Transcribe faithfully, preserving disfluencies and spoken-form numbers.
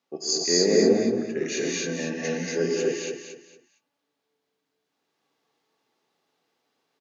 with scaling, rotation, and translation.